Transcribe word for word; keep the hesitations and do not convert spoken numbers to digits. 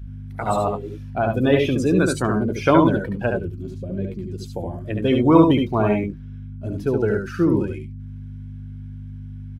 Uh, uh, the nations in this tournament have shown their competitiveness by making it this far, and they will be playing until they're truly